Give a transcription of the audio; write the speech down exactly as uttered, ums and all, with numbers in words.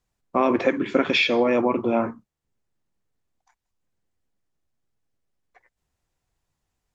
اه، بتحب الفراخ الشوايه برضو يعني؟